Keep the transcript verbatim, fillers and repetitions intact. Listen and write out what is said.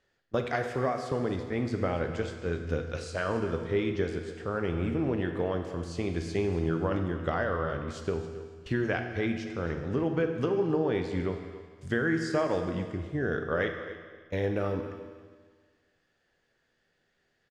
Like, I forgot so many things about it. Just the, the, the sound of the page as it's turning. Even when you're going from scene to scene, when you're running your guy around, you still hear that page turning. A little bit, little noise, you know, very subtle, but you can hear it, right? And um,